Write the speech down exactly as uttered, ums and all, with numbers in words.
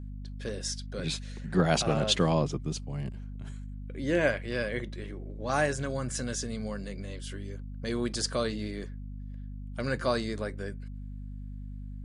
pissed. But just grasping uh, at straws at this point. Yeah, yeah. Why has no one sent us any more nicknames for you? Maybe we just call you. I'm gonna call you like the